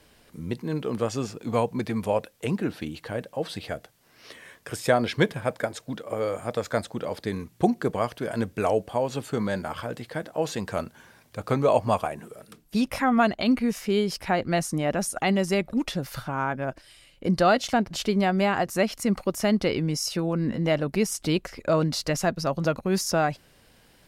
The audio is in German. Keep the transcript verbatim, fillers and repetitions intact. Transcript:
mitnimmt und was es überhaupt mit dem Wort Enkelfähigkeit auf sich hat. Christiane Schmidt hat, ganz gut, äh, hat das ganz gut auf den Punkt gebracht, wie eine Blaupause für mehr Nachhaltigkeit aussehen kann. Da können wir auch mal reinhören. Wie kann man Enkelfähigkeit messen? Ja, das ist eine sehr gute Frage. In Deutschland entstehen ja mehr als sechzehn Prozent der Emissionen in der Logistik und deshalb ist auch unser größter